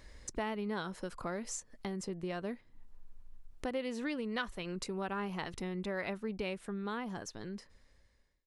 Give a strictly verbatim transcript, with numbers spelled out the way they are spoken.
"It's bad enough, of course," answered the other. "But it is really nothing to what I have to endure every day from my husband."